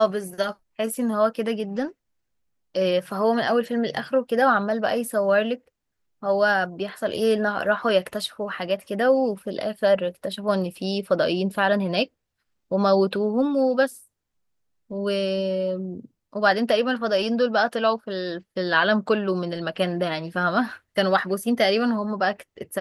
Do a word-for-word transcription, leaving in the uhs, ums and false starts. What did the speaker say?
اه بالظبط، تحسي ان هو كده جدا. آه، فهو من اول فيلم لاخره كده وعمال بقى يصور لك هو بيحصل ايه، إن راحوا يكتشفوا حاجات كده وفي الاخر اكتشفوا ان في فضائيين فعلا هناك وموتوهم وبس. و... وبعدين تقريبا الفضائيين دول بقى طلعوا في ال- في العالم كله من المكان ده، يعني فاهمة كانوا محبوسين تقريبا وهم بقى